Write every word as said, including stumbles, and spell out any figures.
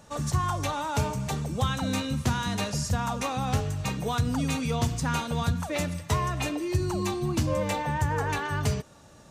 Tower, one finest hour, one New York town, one Fifth Avenue, yeah.